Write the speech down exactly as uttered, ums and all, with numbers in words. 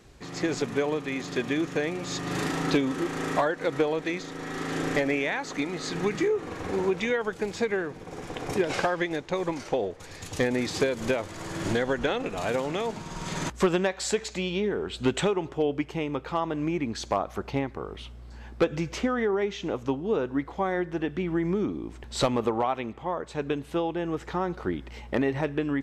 His abilities to do things, to art abilities, and he asked him, he said, would you would you ever consider you know, carving a totem pole? And he said, uh, never done it, I don't know. For the next sixty years, the totem pole became a common meeting spot for campers. But deterioration of the wood required that it be removed. Some of the rotting parts had been filled in with concrete, and it had been